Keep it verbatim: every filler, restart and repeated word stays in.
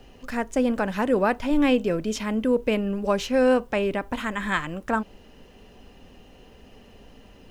ค่ะใจเย็นก่อนนะคะหรือว่าถ้ายังไงเดี๋ยวดิฉันดูเป็นวอเชอร์ไปรับประทานอาหารกลาง